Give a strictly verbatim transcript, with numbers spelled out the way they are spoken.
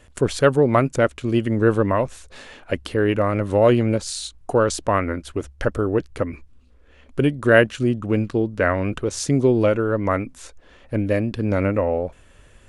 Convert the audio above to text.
For several months after leaving Rivermouth, I carried on a voluminous correspondence with Pepper Whitcomb, but it gradually dwindled down to a single letter a month, and then to none at all.